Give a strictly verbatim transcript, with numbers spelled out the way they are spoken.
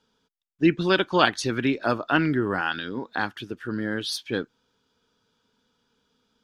The political activity of Unguranu after the premiership